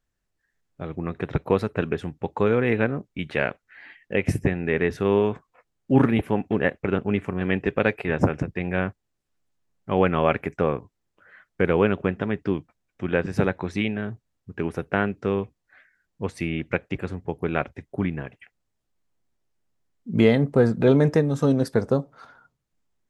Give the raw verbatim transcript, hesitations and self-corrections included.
alguna que otra cosa, tal vez un poco de orégano y ya extender eso uniform- un- eh, perdón, uniformemente para que la salsa tenga, o bueno, abarque todo. Pero bueno, cuéntame tú, ¿tú le haces a la cocina? ¿No te gusta tanto? ¿O si practicas un poco el arte culinario? Bien, pues realmente no soy un experto,